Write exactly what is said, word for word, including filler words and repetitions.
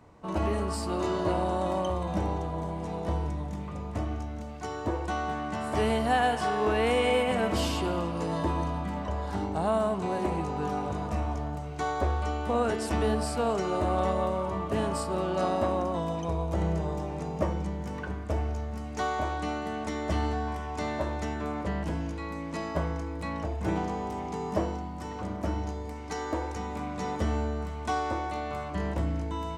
Been so long. Fate has a way of showing I'm where you belong. Oh, it's been so long, been so long.